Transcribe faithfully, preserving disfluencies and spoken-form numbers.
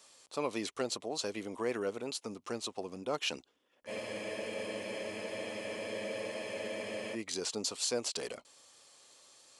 Some of these principles have even greater evidence than the principle of induction, the existence of sense data.